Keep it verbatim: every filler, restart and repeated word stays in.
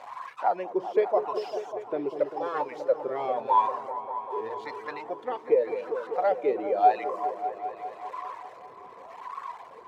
Tää on niinku sekoitus tämmöstä koomista draamaa ja sitten niinku tragediaa, tragediaa eli